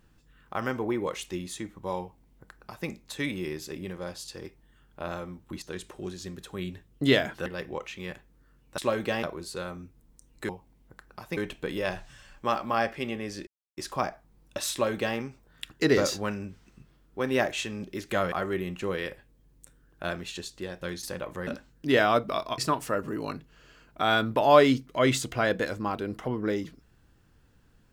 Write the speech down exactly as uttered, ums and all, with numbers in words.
I remember we watched the Super Bowl, I think two years at university. Um, we used those pauses in between. Yeah. The late watching it. That slow game, that was um, good. I think good, but yeah. My my opinion is it's quite a slow game. It is. But when when the action is going, I really enjoy it. Um, it's just, yeah, those stayed up very good. Yeah, I, I, it's not for everyone. Um, but I, I used to play a bit of Madden, probably